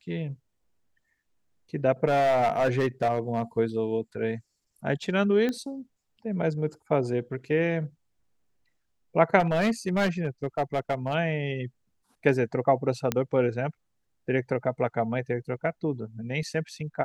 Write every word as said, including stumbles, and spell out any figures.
que, que dá pra ajeitar alguma coisa ou outra aí. Aí tirando isso, não tem mais muito o que fazer, porque placa-mãe, se imagina, trocar a placa-mãe, quer dizer, trocar o processador, por exemplo, teria que trocar a placa-mãe, teria que trocar tudo. Nem sempre se encaixa